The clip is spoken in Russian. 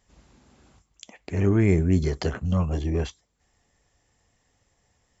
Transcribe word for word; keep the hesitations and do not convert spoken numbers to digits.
Впервые видя так много звезд.